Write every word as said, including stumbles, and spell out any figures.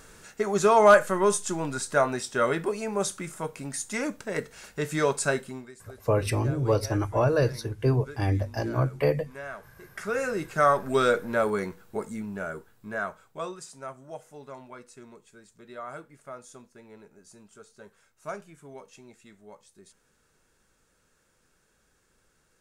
It was alright for us to understand this story, but you must be fucking stupid if you're taking this. Fortune was an oil executive and a noted. Now, it clearly can't work knowing what you know now. Well, listen, I've waffled on way too much for this video. I hope you found something in it that's interesting. Thank you for watching if you've watched this.